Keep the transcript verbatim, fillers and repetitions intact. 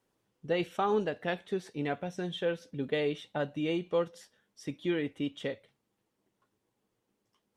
They found a cactus in a passenger's luggage at the airport's security check.